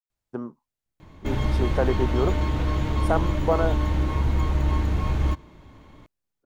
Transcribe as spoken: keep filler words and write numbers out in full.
şey talep ediyorum. Sen bana